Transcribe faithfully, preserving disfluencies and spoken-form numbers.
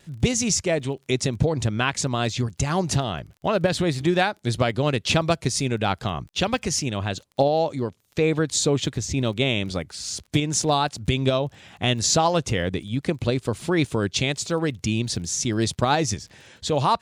busy schedule, it's important to maximize your downtime. One of the best ways to do that is by going to Chumba Casino dot com. Chumba Casino has all your favorite social casino games like spin slots, bingo, and solitaire that you can play for free for a chance to redeem some serious prizes. So hop